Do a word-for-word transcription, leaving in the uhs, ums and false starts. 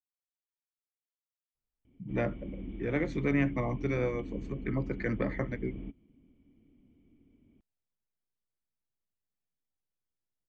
لا يا راجل، سوداني، احنا عندنا في افريقيا مصر كان بقى حالنا كده.